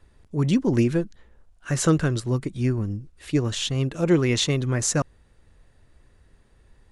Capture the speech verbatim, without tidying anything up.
Would you believe it? I sometimes look at you and feel ashamed, utterly ashamed of myself.